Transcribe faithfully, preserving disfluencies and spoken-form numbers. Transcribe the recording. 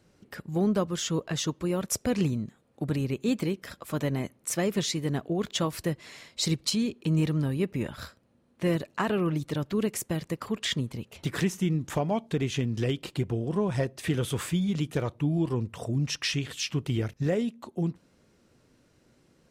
wohnt aber schon ein Schuppenjahr in Berlin. Über ihre Eindrücke von diesen zwei verschiedenen Ortschaften schreibt sie in ihrem neuen Buch. Der R R O-Literaturexperte Kurt Schniedrig. Die Christine Pfammatter ist in Leyck geboren, hat Philosophie, Literatur und Kunstgeschichte studiert. Leyck und